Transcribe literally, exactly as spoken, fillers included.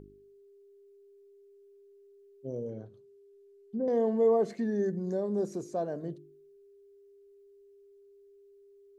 É. Não, eu acho que não necessariamente